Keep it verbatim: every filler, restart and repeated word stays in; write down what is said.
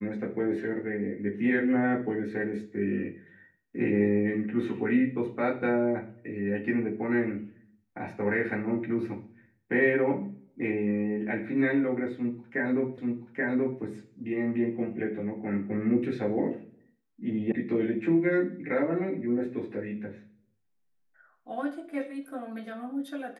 ¿no? Esta puede ser de, de pierna, puede ser este, eh, incluso cueritos, pata, eh, hay quienes le ponen hasta oreja, ¿no? Incluso, pero eh, al final logras un caldo, un caldo pues bien, bien completo, ¿no? Con, con mucho sabor, y un poquito de lechuga, rábano y unas tostaditas. Oye, qué rico, me llama mucho la atención.